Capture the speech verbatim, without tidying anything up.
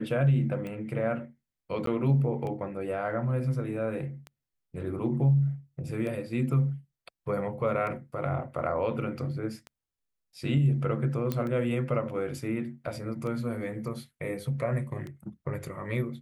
aprovechar y también crear otro grupo o cuando ya hagamos esa salida de, del grupo, ese viajecito, podemos cuadrar para, para otro. Entonces, sí, espero que todo salga bien para poder seguir haciendo todos esos eventos, eh, esos planes con, con nuestros amigos.